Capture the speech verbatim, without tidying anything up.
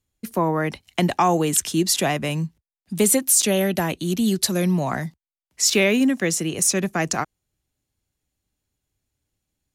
forward and always keep striving. Visit strayer dot e d u to learn more. Strayer University is certified to